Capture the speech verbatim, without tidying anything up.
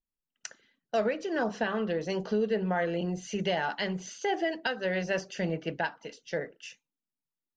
Original founders included Marlene Seidel and seven others as Trinity Baptist Church.